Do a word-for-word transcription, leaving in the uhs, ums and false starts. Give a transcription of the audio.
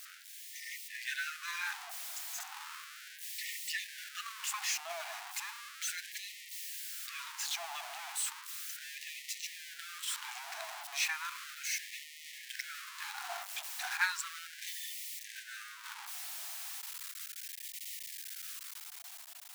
Lütfen şunu öğretti. Sürekli yaratıcı olabiliyorsun. Yaratıcı olduğun sürece bir şeyler düşünmeyi duruyorum yani. Her zaman